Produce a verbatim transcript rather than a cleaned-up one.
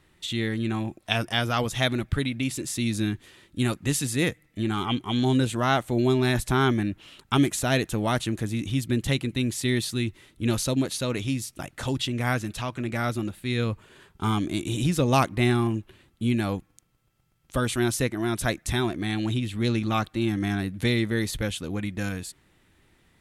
this year, you know, as, as I was having a pretty decent season, you know, this is it. You know, I'm I'm on this ride for one last time, and I'm excited to watch him because he, he's been taking things seriously, you know, so much so that he's like coaching guys and talking to guys on the field. Um, he's a lockdown, you know, first round, second round type talent, man, when he's really locked in, man. Very, very special at what he does.